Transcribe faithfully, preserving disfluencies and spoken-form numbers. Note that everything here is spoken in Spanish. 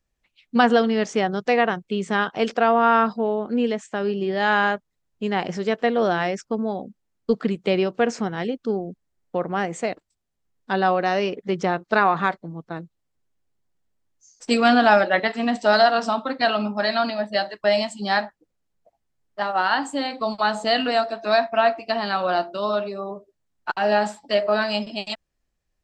Más la universidad no te garantiza el trabajo, ni la estabilidad, ni nada. Eso ya te lo da, es como tu criterio personal y tu forma de ser a la hora de, de ya trabajar como tal. Sí, bueno, la verdad que tienes toda la razón porque a lo mejor en la universidad te pueden enseñar la base, cómo hacerlo y aunque tú hagas prácticas en laboratorio, hagas, te pongan ejemplos